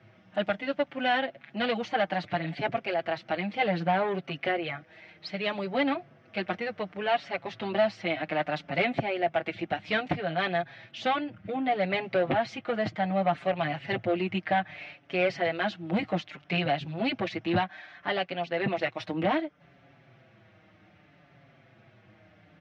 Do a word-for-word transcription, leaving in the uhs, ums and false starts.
Al Partido Popular no le gusta la transparencia porque la transparencia les da urticaria. Sería muy bueno que el Partido Popular se acostumbrase a que la transparencia y la participación ciudadana son un elemento básico de esta nueva forma de hacer política, que es además muy constructiva, es muy positiva, a la que nos debemos de acostumbrar